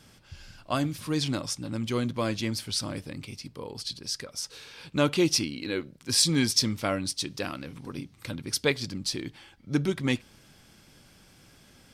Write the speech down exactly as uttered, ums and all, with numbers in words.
I'm Fraser Nelson, and I'm joined by James Forsyth and Katie Bowles to discuss. Now, Katie, you know, as soon as Tim Farron stood down, everybody kind of expected him to. The book make